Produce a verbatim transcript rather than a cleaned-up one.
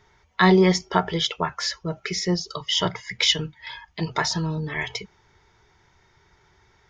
Earliest published works were pieces of short fiction and personal narrative.